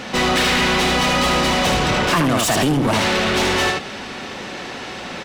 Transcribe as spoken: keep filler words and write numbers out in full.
A nosa lingua.